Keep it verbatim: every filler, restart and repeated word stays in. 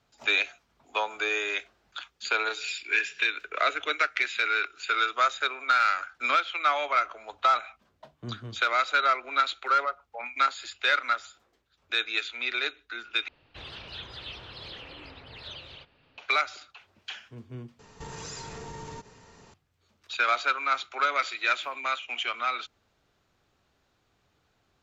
este, donde se les este, hace cuenta que se, le, se les va a hacer una, no es una obra como tal, uh-huh. se va a hacer algunas pruebas con unas cisternas de diez mil de plus. Uh-huh. Se va a hacer unas pruebas y ya son más funcionales.